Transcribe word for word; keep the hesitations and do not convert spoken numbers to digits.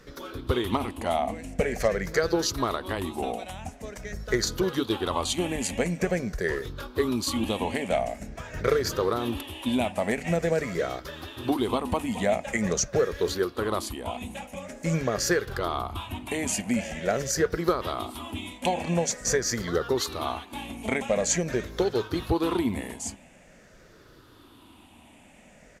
Premarca, Prefabricados Maracaibo. Estudio de Grabaciones veinte veinte en Ciudad Ojeda. Restaurant La Taberna de María, Boulevard Padilla en Los Puertos de Altagracia. Inmacerca es vigilancia privada. Tornos Cecilio Acosta, reparación de todo tipo de rines.